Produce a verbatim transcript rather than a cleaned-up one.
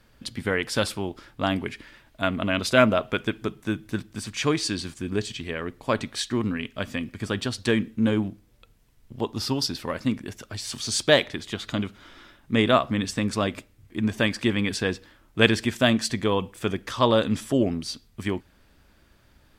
to be very accessible language. Um, and I understand that, but the, but the, the, the sort of choices of the liturgy here are quite extraordinary, I think, because I just don't know what the source is for it. I think, I suspect it's just kind of made up. I mean, it's things like, in the Thanksgiving it says, "Let us give thanks to God for the colour and forms of your..."